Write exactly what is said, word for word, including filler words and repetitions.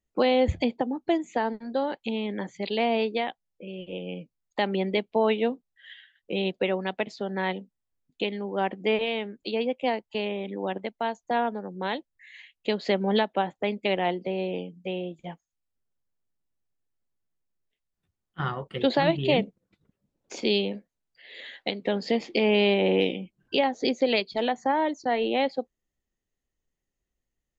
Pues estamos pensando en hacerle a ella eh, también de pollo, eh, pero una personal, que en lugar de, ella dice que, que en lugar de pasta normal, que usemos la pasta integral de, de ella. Ah, ok, Tú sabes que también. sí, entonces, eh, y así se le echa la salsa y eso.